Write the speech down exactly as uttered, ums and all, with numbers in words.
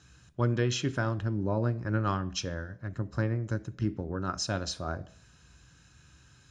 One day she found him lolling in an armchair and complaining that the people were not satisfied.